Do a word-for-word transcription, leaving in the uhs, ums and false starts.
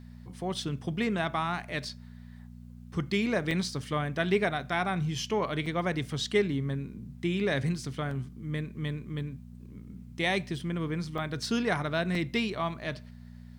fortiden. Problemet er bare, at på dele af venstrefløjen, der, ligger der, der er der en historie, og det kan godt være, det er forskellige, men dele af venstrefløjen, men, men, men det er ikke det som mindre på venstrefløjen. Der tidligere har der været den her idé om, at